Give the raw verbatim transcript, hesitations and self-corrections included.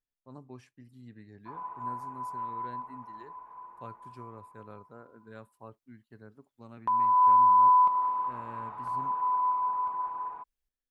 bana boş bilgi gibi geliyor. En azından sen öğrendiğin dili farklı coğrafyalarda veya farklı ülkelerde kullanabilme imkanın var. Ee, bizim